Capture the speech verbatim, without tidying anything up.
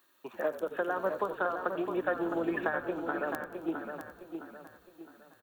At salamat po sa pag-iinita niyo muli sa akin para